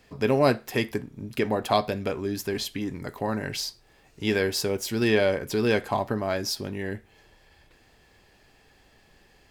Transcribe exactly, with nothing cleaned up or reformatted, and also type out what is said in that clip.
They don't want to take the get more top end but lose their speed in the corners either. So it's really a it's really a compromise when you're